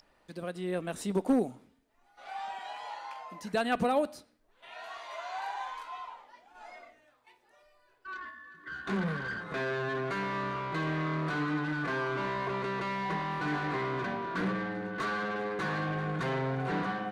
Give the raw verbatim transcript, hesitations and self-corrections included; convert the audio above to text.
Je devrais dire merci beaucoup. Une petite dernière pour la route.